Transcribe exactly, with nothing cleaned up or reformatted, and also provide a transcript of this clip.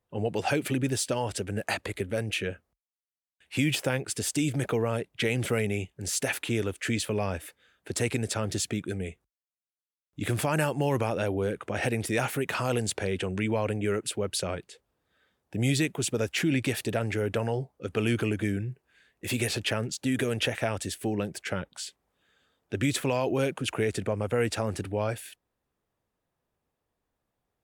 on what will hopefully be the start of an epic adventure. Huge thanks to Steve Micklewright, James Rainey and Steph Keel of Trees for Life for taking the time to speak with me. You can find out more about their work by heading to the Afric Highlands page on Rewilding Europe's website. The music was by the truly gifted Andrew O'Donnell of Beluga Lagoon. If you get a chance, do go and check out his full-length tracks. The beautiful artwork was created by my very talented wife,